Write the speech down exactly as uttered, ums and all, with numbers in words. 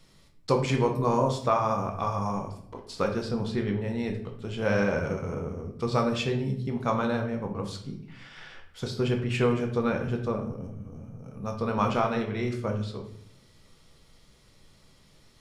top životnost a, a v podstatě se musí vyměnit, protože to zanešení tím kamenem je obrovský. Přestože píšou, že, to ne, že to, na to nemá žádný vliv a že jsou